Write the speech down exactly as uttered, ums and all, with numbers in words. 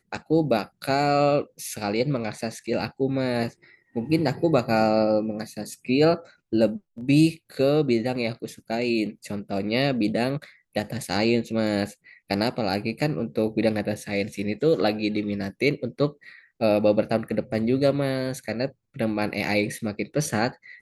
aku bakal sekalian mengasah skill aku, Mas. Mungkin aku bakal mengasah skill lebih ke bidang yang aku sukain. Contohnya bidang data science, Mas. Karena apalagi kan untuk bidang data science ini tuh lagi diminatin untuk eh, beberapa tahun ke depan juga, Mas. Karena perkembangan A I yang semakin pesat,